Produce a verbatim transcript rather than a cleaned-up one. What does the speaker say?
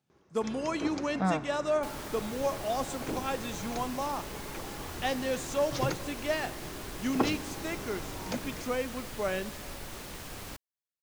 The more you win uh. together, the more awesome prizes you unlock. And there's so much to get. Unique stickers you can trade with friends,